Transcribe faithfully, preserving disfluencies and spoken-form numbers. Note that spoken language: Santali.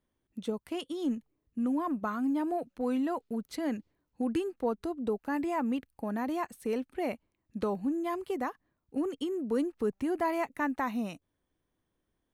ᱡᱚᱠᱷᱮᱡ ᱤᱧ ᱱᱚᱶᱟ ᱵᱟᱝ ᱧᱟᱢᱚᱜ ᱯᱳᱭᱞᱳ ᱩᱪᱷᱟᱹᱱ ᱦᱩᱰᱤᱧ ᱯᱚᱛᱚᱵ ᱫᱳᱠᱟᱱ ᱨᱮᱭᱟᱜ ᱢᱤᱫ ᱠᱚᱱᱟ ᱨᱮᱭᱟᱜ ᱥᱮᱞᱯᱷ ᱨᱮ ᱫᱚᱦᱚᱧ ᱧᱟᱢ ᱠᱮᱫᱟ ᱩᱱ ᱤᱧ ᱵᱟᱹᱧ ᱯᱟᱹᱛᱭᱟᱹᱣ ᱫᱟᱲᱮᱭᱟᱜ ᱠᱟᱱ ᱛᱟᱦᱮᱸ ᱾